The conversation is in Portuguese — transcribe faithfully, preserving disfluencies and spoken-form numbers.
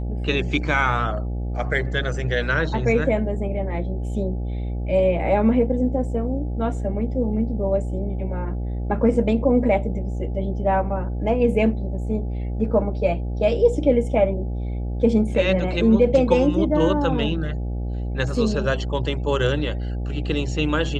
Que ele fica apertando as engrenagens, né? Apertando as engrenagens, sim. É, é uma representação, nossa, muito, muito boa, assim, de uma, uma coisa bem concreta de você, da gente dar uma, né, exemplos, assim, de como que é. Que é isso que eles querem que a gente seja, É, do né? que mu- de como Independente mudou da... também, né? Nessa Sim, sociedade contemporânea. Porque que nem você imagina.